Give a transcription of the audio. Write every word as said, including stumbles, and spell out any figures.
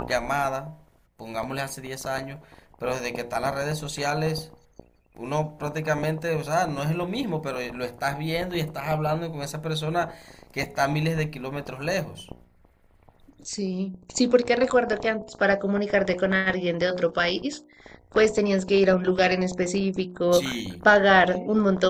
llamada, pongámosle hace diez años, pero desde que están las redes sociales, uno prácticamente, o sea, no es lo mismo, pero lo estás viendo y estás hablando con esa persona que está a miles de kilómetros lejos. Sí, sí, porque recuerdo que antes para comunicarte con alguien de otro país, pues tenías que ir a un lugar en específico, Sí, pagar un montón